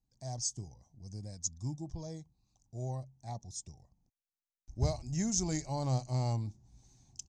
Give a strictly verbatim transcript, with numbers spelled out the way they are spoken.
App Store, whether that's Google Play or Apple Store. Well, usually on a um,